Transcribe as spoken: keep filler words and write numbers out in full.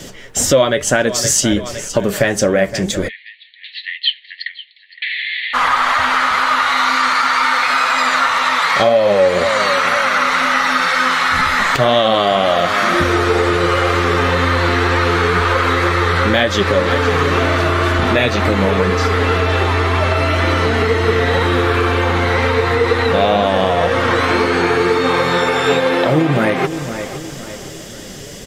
So I'm excited to see how the fans are reacting to it. Oh. Ah. Magical. Magical moment. Oh. Oh my.